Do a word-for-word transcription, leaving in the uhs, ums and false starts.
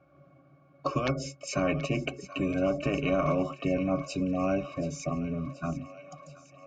Kurzzeitig gehörte er auch der Nationalversammlung an.